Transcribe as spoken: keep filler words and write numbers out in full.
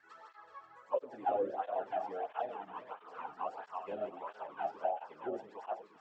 Welcome to the Hours I R T C R Highland Podcast. Together we are basketball and you're listening to